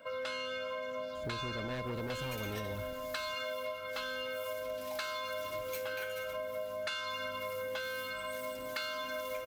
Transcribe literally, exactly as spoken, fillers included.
กูคุยกับแม่กูจะไม่เศร้ากว่านี้วะ